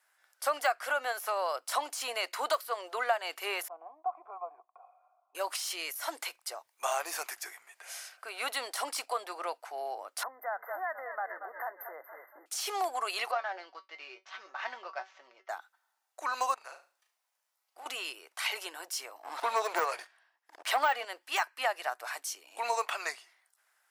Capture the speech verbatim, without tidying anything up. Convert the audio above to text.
정작 그러면서 정치인의 도덕성 논란에 대해서는 딱히 별 말이 없다. 역시 선택적. 많이 선택적입니다. 그 요즘 정치권도 그렇고 정작 해야 될 말을 못한 채 침묵으로 일관하는 곳들이 참 많은 것 같습니다. 꿀 먹었나? 꿀이 달긴 하지요. 꿀 먹은 병아리. 병아리는 삐약삐약이라도 하지. 꿀 먹은 판내기.